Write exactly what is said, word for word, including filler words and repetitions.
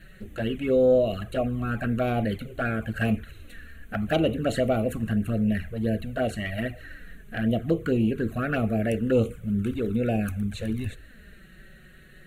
cái video ở trong Canva để chúng ta thực hành. Bằng cách là chúng ta sẽ vào cái phần thành phần này. Bây giờ chúng ta sẽ nhập bất kỳ cái từ khóa nào vào đây cũng được. Mình ví dụ như là mình sẽ